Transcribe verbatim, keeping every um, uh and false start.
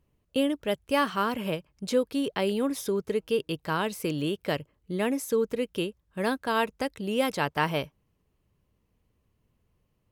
इण् प्रत्याहार है जो कि अइउण् सूत्र के इकार से लेकर लण् सूत्र के णकार तक लिया जाता है।